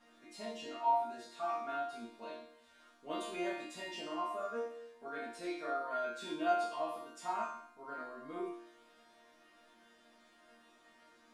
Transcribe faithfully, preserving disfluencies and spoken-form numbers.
tension off of this top mounting plate. Once we have the tension off of it, we're going to take our uh, two nuts off of the top. We're going to remove